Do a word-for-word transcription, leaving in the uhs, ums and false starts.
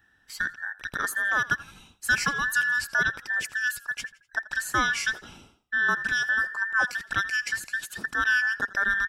Все прекрасно знает. Совершенно отдельная история, потому что есть очень потрясающих, но древних, глубоких, трагических стихотворений, которые